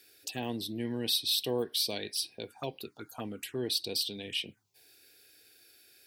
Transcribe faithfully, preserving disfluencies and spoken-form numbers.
The town's numerous historic sites have helped it become a tourist destination.